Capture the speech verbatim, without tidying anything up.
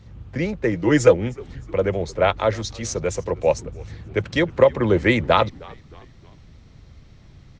trinta e dois a um para demonstrar a justiça dessa proposta. Até porque o próprio Levei, dado